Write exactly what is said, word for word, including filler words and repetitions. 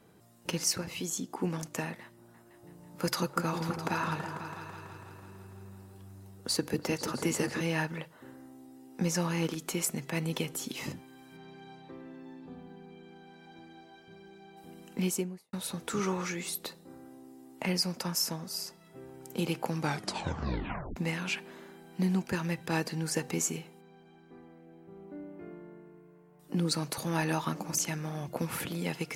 qu'elle soit physique ou mentale, votre corps vous parle. Ce peut être désagréable, mais en réalité ce n'est pas négatif. Les émotions sont toujours justes, elles ont un sens, et les combats qui émergent ne nous permettent pas de nous apaiser. Nous entrons alors inconsciemment en conflit avec